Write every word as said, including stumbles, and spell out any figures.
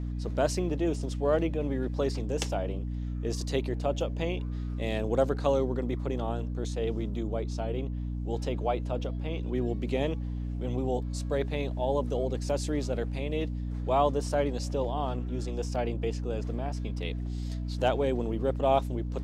So best thing to do, since we're already going to be replacing this siding, is to take your touch-up paint and whatever color we're going to be putting on, per se we do white siding, we'll take white touch-up paint and we will begin and we will spray paint all of the old accessories that are painted while this siding is still on, using this siding basically as the masking tape. So that way when we rip it off and we put